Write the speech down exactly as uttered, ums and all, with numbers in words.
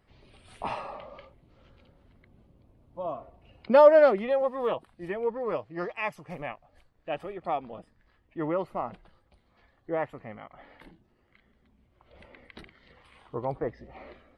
Fuck. No, no, no, you didn't whip your wheel. You didn't whip your wheel. Your axle came out. That's what your problem was. Your wheel's fine. Your axle came out. We're gonna fix it.